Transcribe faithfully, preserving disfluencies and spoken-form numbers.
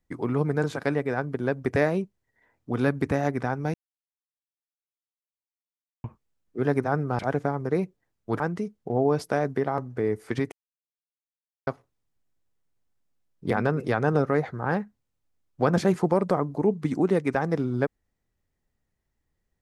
يقول لهم ان انا شغال يا جدعان باللاب بتاعي، واللاب بتاعي يا جدعان ميت. يقول يا جدعان مش عارف اعمل ايه وعندي، وهو يسطا قاعد بيلعب في جي تي. يعني انا يعني انا اللي رايح معاه، وانا شايفه برضه على الجروب بيقول يا جدعان اللاب.